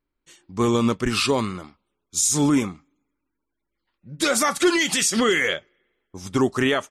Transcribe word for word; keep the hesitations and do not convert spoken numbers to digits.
было напряженным, злым. «Да заткнитесь вы!» Вдруг рявкнул